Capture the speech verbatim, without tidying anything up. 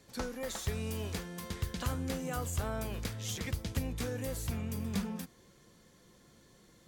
Töreşin, tanıy alsang, jigittin töresin.